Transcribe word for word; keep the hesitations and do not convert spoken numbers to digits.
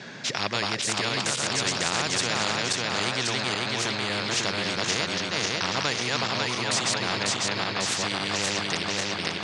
Aber jetzt ja, also ja, zu einer, zu einer Regelung von mehr Stabilität, aber eher, aber eher Rücksichtnahme auf die